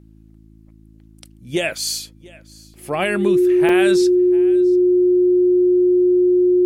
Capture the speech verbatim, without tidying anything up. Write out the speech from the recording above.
Yes, yes. Freiermuth has